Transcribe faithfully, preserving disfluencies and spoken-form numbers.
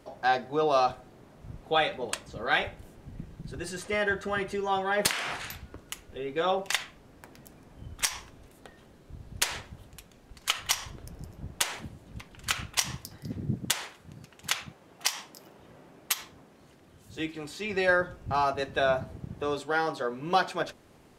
Aguila quiet bullets, all right? So this is standard twenty-two long rifle. There you go. So you can see there uh, that the, those rounds are much, much